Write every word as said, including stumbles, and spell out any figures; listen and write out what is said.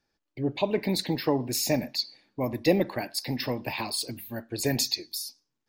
The Republicans controlled the Senate, while the Democrats controlled the House of Representatives.